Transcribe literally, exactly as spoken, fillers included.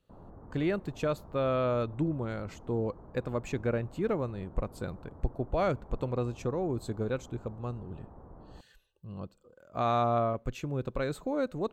Клиенты, часто думая, что это вообще гарантированные проценты, покупают, потом разочаровываются и говорят, что их обманули. Вот. А почему это происходит? Вот